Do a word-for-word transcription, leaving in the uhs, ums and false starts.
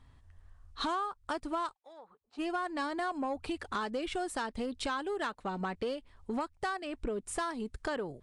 હા અથવા ઓહ જેવા નાના મૌખિક આદેશો સાથે ચાલુ રાખવા માટે વક્તાને પ્રોત્સાહિત કરો.